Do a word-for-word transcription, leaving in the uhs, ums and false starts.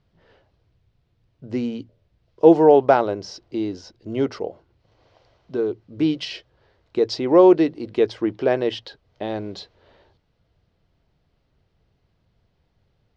the overall balance is neutral. The beach gets eroded, it gets replenished, and